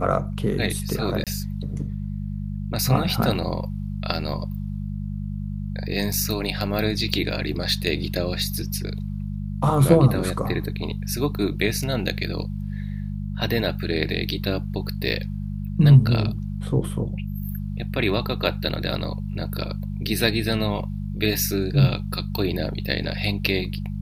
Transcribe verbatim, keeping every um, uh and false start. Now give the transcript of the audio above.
から経由して、はい、そうです。まあ、その人の、はいはい、あの演奏にハマる時期がありまして、ギターをしつつ、ああ、そうなんですか。ギターをやってる時にすごくベースなんだけど派手なプレイでギターっぽくて、なんか、うんうん、そうそう、やっぱり若かったので、あのなんかギザギザのベースがかっこいいなみたいな変形